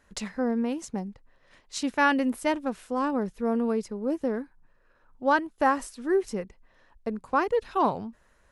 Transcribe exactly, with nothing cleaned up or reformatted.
To her amazement, she found instead of a flower thrown away to wither, one fast rooted and quite at home.